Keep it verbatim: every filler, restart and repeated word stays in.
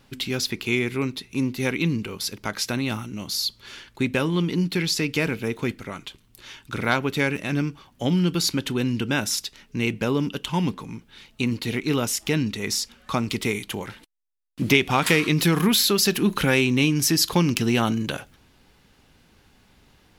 utias fecerunt inter Indos et Paxtanianos, qui bellum inter se gerere coeperant. Graviter enim omnibus metuendum est, ne bellum atomicum inter illas gentes concitetur. De pace inter Russos et Ukrainensis concilianda.